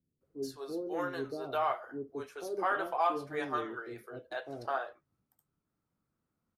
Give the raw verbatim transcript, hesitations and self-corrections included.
was born in Zadar, which was part of Austria-Hungary at the time.